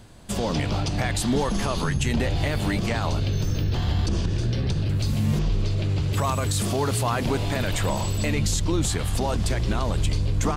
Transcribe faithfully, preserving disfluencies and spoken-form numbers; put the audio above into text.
Formula packs more coverage into every gallon. Products fortified with Penetrol and exclusive flood technology.